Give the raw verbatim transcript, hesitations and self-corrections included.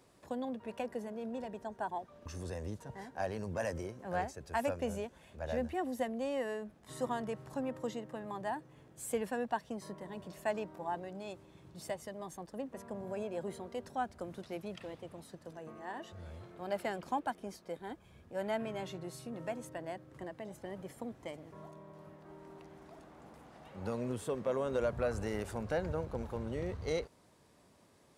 Prenons depuis quelques années mille habitants par an. Je vous invite hein à aller nous balader ouais, avec cette Avec plaisir. Balade. Je veux bien vous amener euh, sur un des premiers projets du premier mandat. C'est le fameux parking souterrain qu'il fallait pour amener du stationnement en centre-ville, parce que comme vous voyez, les rues sont étroites, comme toutes les villes qui ont été construites au Moyen-Âge. Ouais. On a fait un grand parking souterrain et on a aménagé dessus une belle esplanade qu'on appelle l'esplanade des Fontaines. Donc nous sommes pas loin de la place des Fontaines, donc, comme convenu, et